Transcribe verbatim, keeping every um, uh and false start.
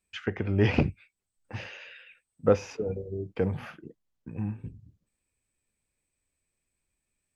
مش فاكر ليه. بس آه، كان في...